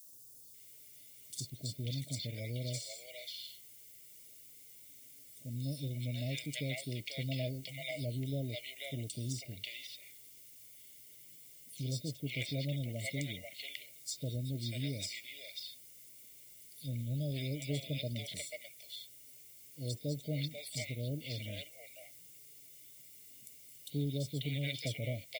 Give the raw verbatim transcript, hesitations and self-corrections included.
que se consideran conservadoras, con una hermenéutica que toma la, la Biblia lo, por lo que dice. Iglesias que proclaman el Evangelio, sabiendo divididas en uno de dos, dos campamentos, o estar con Israel o no. Tu iglesias no pasará.